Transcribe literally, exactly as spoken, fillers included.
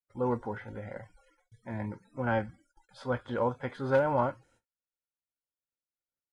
lower portion of the hair. And when I've selected all the pixels that I want,